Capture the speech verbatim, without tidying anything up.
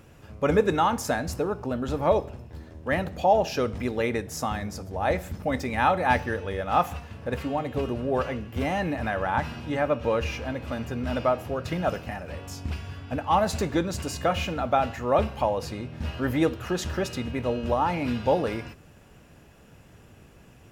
But amid the nonsense, there were glimmers of hope. Rand Paul showed belated signs of life, pointing out, accurately enough, that if you want to go to war again in Iraq, you have a Bush and a Clinton and about fourteen other candidates. An honest-to-goodness discussion about drug policy revealed Chris Christie to be the lying bully